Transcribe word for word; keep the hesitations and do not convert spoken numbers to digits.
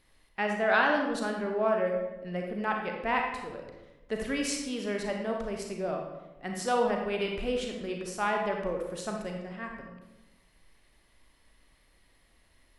As their island was underwater and they could not get back to it, the three Skeezers had no place to go, and so had waited patiently beside their boat for something to happen.